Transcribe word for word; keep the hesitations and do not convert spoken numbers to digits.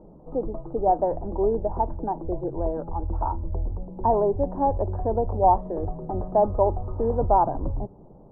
digits together and glue the hex nut digit layer on top. I laser cut acrylic washers and fed bolts through the bottom.